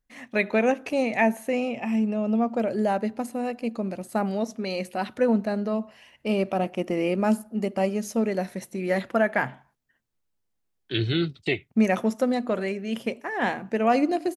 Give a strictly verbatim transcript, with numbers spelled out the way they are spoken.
¿Recuerdas que hace, ay no, no me acuerdo, la vez pasada que conversamos me estabas preguntando eh, para que te dé más detalles sobre las festividades por acá? Ujú, sí. Mira, justo me acordé y dije, ah, pero hay una